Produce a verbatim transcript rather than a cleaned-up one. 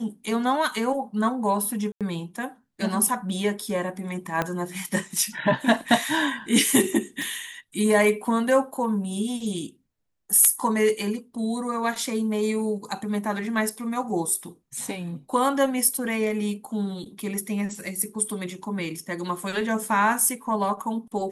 Eu não, eu não gosto de pimenta. Eu não Uhum. sabia que era apimentado, na verdade. E, e aí, quando eu comi, s- comer ele puro, eu achei meio apimentado demais pro meu gosto. Sim. Quando eu misturei ali com, que eles têm esse esse costume de comer, eles pegam uma folha de alface e colocam um pouco